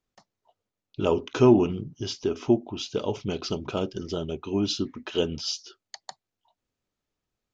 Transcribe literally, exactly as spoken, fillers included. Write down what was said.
Laut Cohen ist der Fokus der Aufmerksamkeit in seiner Größe begrenzt.